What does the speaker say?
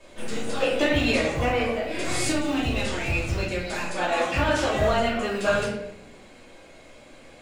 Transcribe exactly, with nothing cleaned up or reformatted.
thirty years, that is so many memories with your grandfather. Tell us of one of the most